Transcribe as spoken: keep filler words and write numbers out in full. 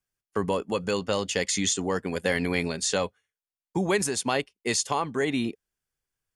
for what Bill Belichick's used to working with there in New England. So who wins this, Mike? Is Tom Brady